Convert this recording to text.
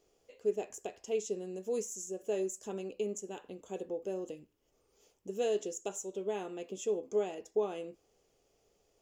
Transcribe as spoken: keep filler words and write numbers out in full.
with expectation in the voices of those coming into that incredible building. The vergers bustled around, making sure bread, wine,